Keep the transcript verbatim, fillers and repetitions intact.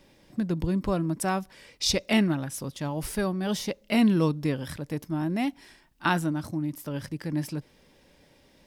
מדברים פה על מצב שאין מה לעשות, שהרופא אומר שאין לו דרך לתת מענה, אז אנחנו נצטרך להיכנס לתת.